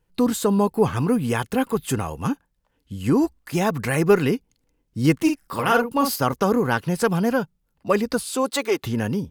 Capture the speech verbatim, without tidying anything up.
तुरसम्मको हाम्रो यात्राको चुनाउमा यो क्याब ड्राइभरले यति कडा रूपमा सर्तहरू राख्नेछ भनेर मैले त सोचेकै थिइनँ नि।